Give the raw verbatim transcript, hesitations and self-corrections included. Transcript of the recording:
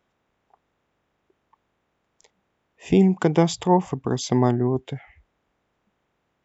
фильм катастрофа про самолеты